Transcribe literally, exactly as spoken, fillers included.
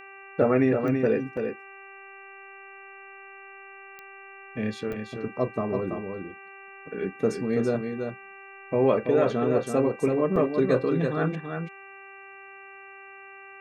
تمانية اتنين تلاتة تلاتة. ماشي ماشي هتتقطع بقول لك. انت اسمه ايه ده؟ فوق كده عشان انا بكسبك كل مرة وبترجع تقول لي هنعمل هنعمل